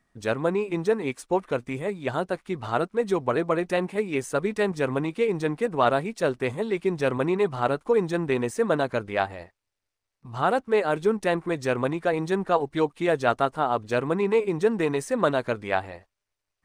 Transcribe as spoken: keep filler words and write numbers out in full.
Germany engine export करती है, यहाँ तक कि भारत में जो बड़े बड़े टैंक है ये सभी टैंक जर्मनी के इंजन के द्वारा ही चलते हैं, लेकिन जर्मनी ने भारत को इंजन देने से मना कर दिया है। भारत में अर्जुन टैंक में जर्मनी का इंजन का उपयोग किया जाता था, अब जर्मनी ने इंजन देने से मना कर दिया है।